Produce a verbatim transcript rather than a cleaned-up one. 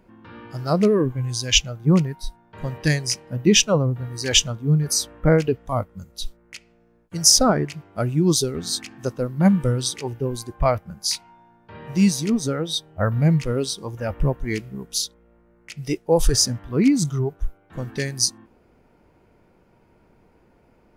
Another organizational unit contains additional organizational units per department. Inside are users that are members of those departments. These users are members of the appropriate groups. The Office Employees group contains